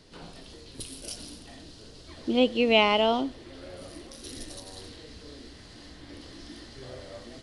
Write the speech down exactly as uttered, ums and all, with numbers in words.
You like your rattle?